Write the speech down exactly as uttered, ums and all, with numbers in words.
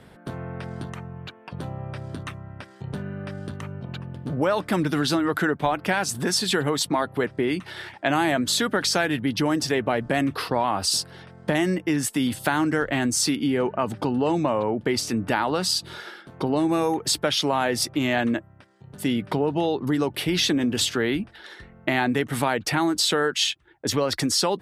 Welcome to the Resilient Recruiter Podcast. This is your host, Mark Whitby, and I am super excited to be joined today by Ben Cross. Ben is the founder and C E O of Glomo, based in Dallas. Glomo specializes in the global relocation industry, and they provide talent search as well as consulting